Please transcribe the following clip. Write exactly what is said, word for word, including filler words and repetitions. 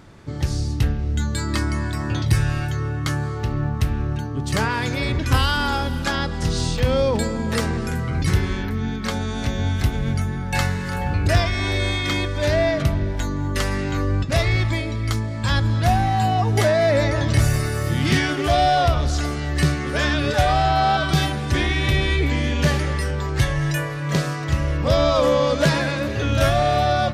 You're trying hard not to show it, baby, baby, I know where you lost that love and feeling. Oh, that love